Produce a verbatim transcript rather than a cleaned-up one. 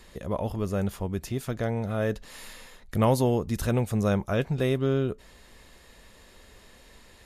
aber auch über seine V B T-Vergangenheit. Genauso die Trennung von seinem alten Label.